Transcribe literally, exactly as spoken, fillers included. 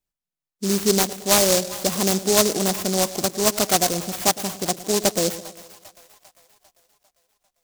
Lizzie McGuire ja hänen puoliunessa nuokkuvat luokkakaverinsa säpsähtivät pulkateissä